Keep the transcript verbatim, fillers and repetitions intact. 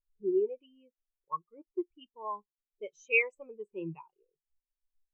communities, or groups of people that share some of the same values.